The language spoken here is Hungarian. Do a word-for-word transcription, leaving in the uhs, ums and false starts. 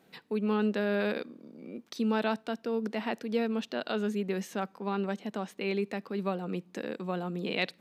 úgymond kimaradtatok, de hát ugye most az az időszak van, vagy hát azt élitek, hogy valamit valamiért